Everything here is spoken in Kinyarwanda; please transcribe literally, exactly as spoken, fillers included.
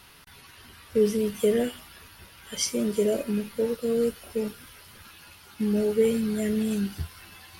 uzigera ashyingira umukobwa we ku mubenyamini